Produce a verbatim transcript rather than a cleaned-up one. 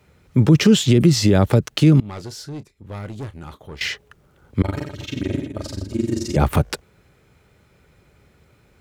بہٕ چھُس ییٚمہِ ضیافت کہِ مزٕ سۭتۍ واریاہ ناخۄش مگر یہ چھ میٲنۍ پسندیدٕ ضیافت۔